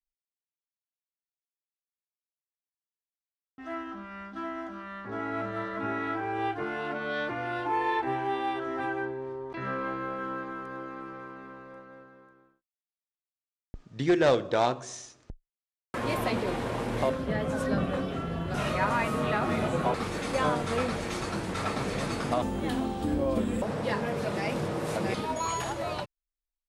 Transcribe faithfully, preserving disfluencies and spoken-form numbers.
Do you love dogs? Yes, I do. Oh. Yeah, I just love them. Yeah, I do love them. Oh. Yeah, very much. Oh. Yeah. Yeah, okay. Okay.